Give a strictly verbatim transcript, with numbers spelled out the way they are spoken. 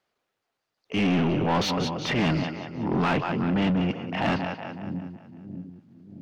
It was a tent like many at